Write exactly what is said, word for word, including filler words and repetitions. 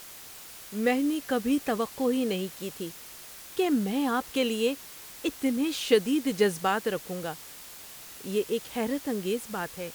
میں نے کبھی توقع ہی نہیں کی تھی کہ میں آپ کے لیے اتنے شدید جذبات رکھوں گا۔ یہ ایک حیرت انگیز بات ہے۔